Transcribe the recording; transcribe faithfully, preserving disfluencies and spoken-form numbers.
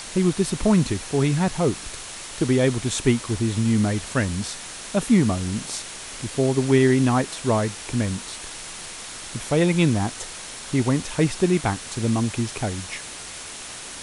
He was disappointed, for he had hoped to be able to speak with his new-made friends a few moments before the weary night's ride commenced. But failing in that, he went hastily back to the monkey's cage.